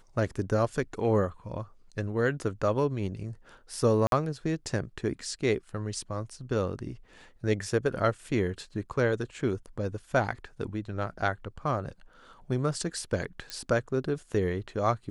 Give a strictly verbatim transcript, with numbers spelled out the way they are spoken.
like the Delphic oracle, in words of double meaning, so long as we attempt to escape from responsibility and exhibit our fear to declare the truth by the fact that we do not act upon it, we must expect speculative theory to occupy